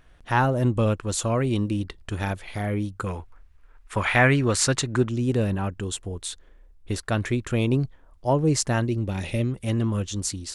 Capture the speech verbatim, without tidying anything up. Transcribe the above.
Hal and Bert were sorry indeed to have Harry go, for Harry was such a good leader in outdoor sports, his country training always standing by him in emergencies.